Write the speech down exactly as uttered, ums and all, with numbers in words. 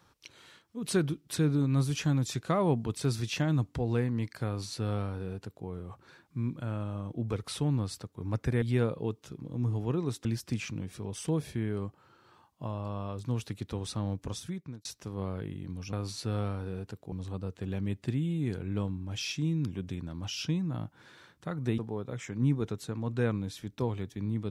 Ну, це, це надзвичайно цікаво, бо це, звичайно, полеміка з такою у Бергсона, з такою матеріалією. От ми говорили з холістичною філософією, знову ж таки, того самого просвітництва, і можна з такого згадати ля-метрі, льом-машин, людина-машина, так, де тобою, так, що нібито це модерний світогляд, він нібито